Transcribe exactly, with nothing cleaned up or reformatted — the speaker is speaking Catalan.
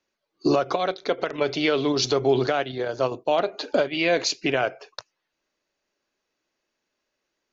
L'acord que permetia l'ús de Bulgària del port havia expirat.